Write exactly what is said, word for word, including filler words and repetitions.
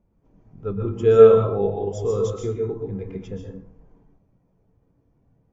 The butcher was also a skilled cook in the kitchen.